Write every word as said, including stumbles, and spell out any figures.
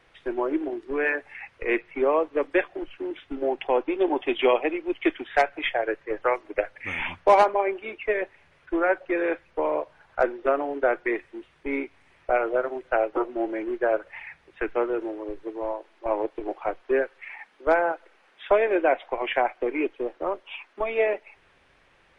اجتماعی موضوع اعتیاد و به خصوص معتادین متجاهلی بود که تو سطح شهر تهران بودن. با هماهنگی که صورت گرفت با عزیزانمون در بهزیستی، برادرمون سردار مومنی در ستاد مبارزه با مواد مخدر و سایر دستگاه شهرداری تهران، ما یه